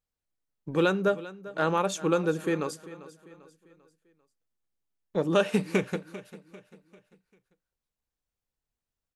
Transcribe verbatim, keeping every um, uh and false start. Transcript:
بولندا. انا ما اعرفش بولندا دي فين اصلا. والله.